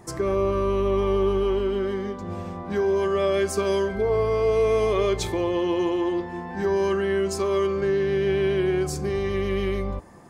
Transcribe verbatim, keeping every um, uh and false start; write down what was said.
guide. Your eyes are watchful, your ears are listening.